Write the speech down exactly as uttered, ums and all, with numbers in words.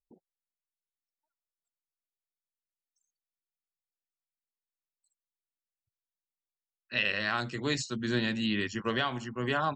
Eh, anche questo bisogna dire, ci proviamo, ci proviamo.